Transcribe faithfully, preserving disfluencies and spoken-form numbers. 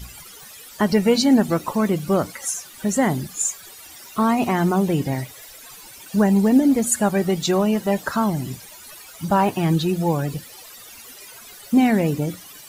A division of Recorded Books presents I Am a Leader, When Women Discover the Joy of Their Calling by Angie Ward. Narrated